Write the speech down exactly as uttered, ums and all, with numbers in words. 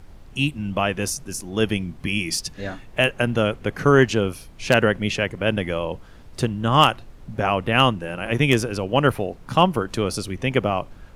eaten by this this living beast. Yeah. And, and the, the courage of Shadrach, Meshach, Abednego to not bow down then, I think is, is a wonderful comfort to us as we think about